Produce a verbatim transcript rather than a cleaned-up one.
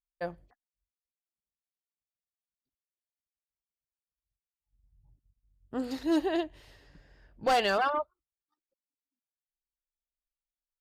Bueno, vamos.